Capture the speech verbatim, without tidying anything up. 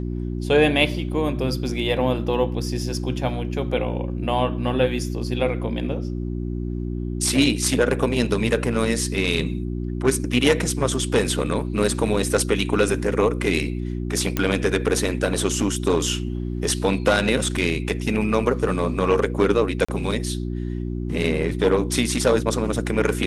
Soy de México, entonces pues Guillermo del Toro pues sí se escucha mucho, pero no, no la he visto. ¿Sí la recomiendas? Sí, sí la recomiendo. Mira que no es, eh, pues diría que es más suspenso, ¿no? No es como estas películas de terror que, que simplemente te presentan esos sustos espontáneos que, que tiene un nombre, pero no, no lo recuerdo ahorita cómo es. Eh, pero sí, sí sabes más o menos a qué me refiero.